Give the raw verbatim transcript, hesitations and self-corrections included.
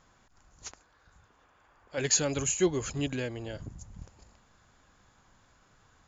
александр устюгов не для меня